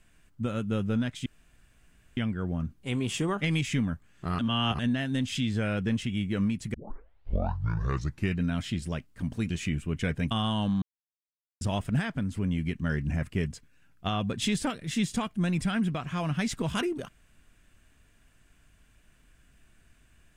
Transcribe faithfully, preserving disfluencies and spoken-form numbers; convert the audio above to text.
the the the next younger one, Amy Schumer. Amy Schumer, uh, um, uh, and then then she's uh, then she uh, meets a guy as a kid, and now she's like complete issues, which I think um often happens when you get married and have kids. Uh, but she's talked she's talked many times about how in high school, how do you